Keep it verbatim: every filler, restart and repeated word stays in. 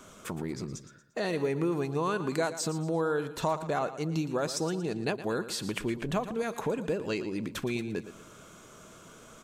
from reasons. Anyway, moving on, we got some more talk about indie wrestling and networks, which we've been talking about quite a bit lately between the